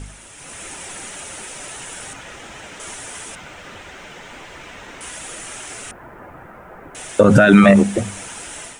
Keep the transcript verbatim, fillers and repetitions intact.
Totalmente.